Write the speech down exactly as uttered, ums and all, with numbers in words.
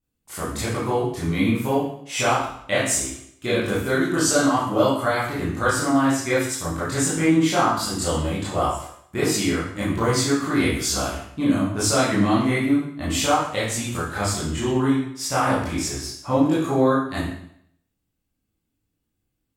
From typical to meaningful, shop Etsy. Get up to thirty percent off well-crafted and personalized gifts from participating shops until May twelfth. This year, embrace your creative side. You know, the side your mom gave you, and shop Etsy for custom jewelry, style pieces, home decor, and